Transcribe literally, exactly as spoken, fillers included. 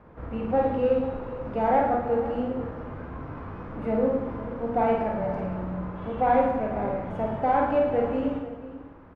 People के ग्यारह पत्तों की जरूर उपाय करना चाहिए। उपाय इस प्रकार है। सप्ताह के प्रति